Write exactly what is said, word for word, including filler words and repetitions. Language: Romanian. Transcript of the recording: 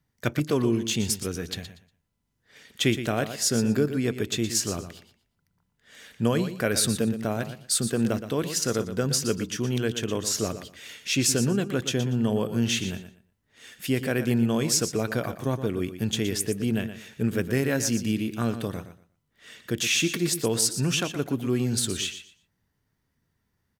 Capitolul cincisprezece. Cei tari să îngăduie pe cei slabi. Noi, care suntem tari, suntem datori să răbdăm slăbiciunile celor slabi și să nu ne plăcem nouă înșine. Fiecare din noi să placă aproapelui în ce este bine, în vederea zidirii altora. Căci și Hristos nu și-a plăcut lui însuși,